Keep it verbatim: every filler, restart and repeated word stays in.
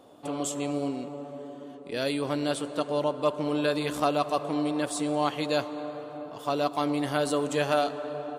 مسلمون. يا أيها الناس اتقوا ربكم الذي خلقكم من نفس واحدة وخلق منها زوجها